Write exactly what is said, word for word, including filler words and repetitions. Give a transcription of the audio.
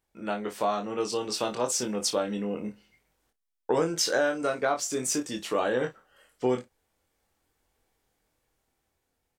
lang gefahren oder so und es waren trotzdem nur zwei Minuten. Und ähm, dann gab es den City Trial, wo